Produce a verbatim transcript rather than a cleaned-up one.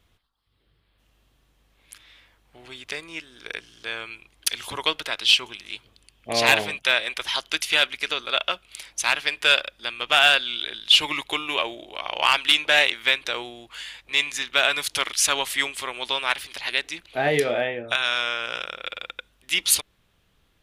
وتاني ال ال الخروجات بتاعت الشغل دي، مش عارف اه. انت انت اتحطيت فيها قبل كده ولا لأ. بس عارف انت لما بقى ال- الشغل كله او او عاملين بقى ايفنت، او ننزل بقى نفطر سوا في يوم في رمضان، عارف انت الحاجات دي. ايوه ايوه. آه دي